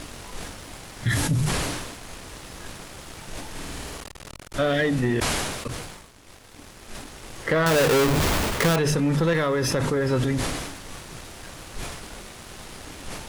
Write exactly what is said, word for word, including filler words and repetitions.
Ai, Deus. Cara, eu... Cara, isso é muito legal, essa coisa do...